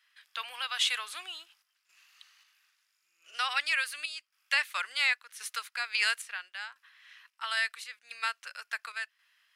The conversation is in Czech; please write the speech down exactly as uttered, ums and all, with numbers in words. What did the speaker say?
Tomuhle vaši rozumí? No, oni rozumí té formě jako cestovka, výlet, sranda, ale jakože vnímat takové